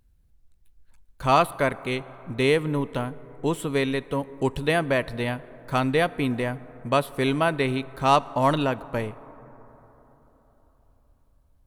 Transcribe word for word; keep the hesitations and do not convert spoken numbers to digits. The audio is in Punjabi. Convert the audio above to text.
ਖ਼ਾਸ ਕਰਕੇ ਦੇਵ ਨੂੰ ਤਾਂ ਉਸ ਵੇਲੇ ਤੋਂ ਉੱਠਦਿਆਂ ਬੈਠਦਿਆਂ, ਖਾਂਦਿਆਂ ਪੀਂਦਿਆਂ ਬਸ ਫਿਲਮਾਂ ਦੇ ਹੀ ਖਾਬ ਆਉਣ ਲੱਗ ਪਏ.